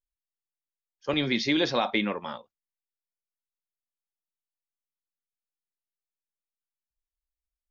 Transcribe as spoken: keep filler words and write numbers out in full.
Són invisibles a la pell normal.